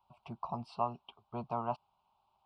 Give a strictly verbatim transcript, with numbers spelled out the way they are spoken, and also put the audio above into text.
to consult with the rest